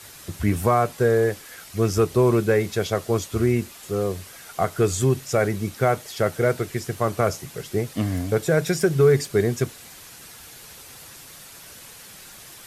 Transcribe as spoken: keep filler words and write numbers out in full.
private, vânzătorul de aici și-a construit, a căzut, s-a ridicat și a creat o chestie fantastică, știi? Mm-hmm. De aceea aceste două experiențe